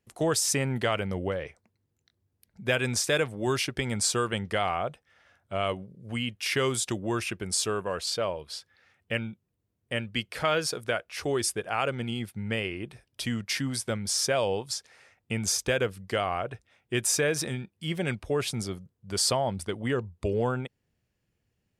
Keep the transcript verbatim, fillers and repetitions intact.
Of course, sin got in the way. That instead of worshiping and serving God, uh, we chose to worship and serve ourselves. And and because of that choice that Adam and Eve made to choose themselves instead of God, it says in even in portions of the Psalms that we are born